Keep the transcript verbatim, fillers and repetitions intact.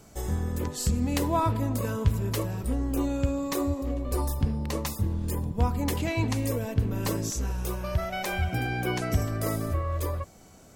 See me walking down Fifth Avenue, a walking cane here at my side.